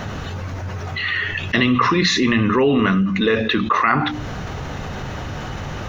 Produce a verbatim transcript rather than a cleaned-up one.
An increase in enrollment led to cramped